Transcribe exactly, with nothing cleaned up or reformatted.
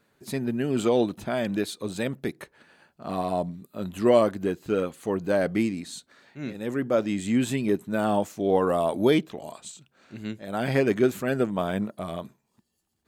It's in the news all the time, this Ozempic um, a drug that uh, for diabetes. Mm. And everybody's using it now for uh, weight loss. Mm-hmm. And I had a good friend of mine, um,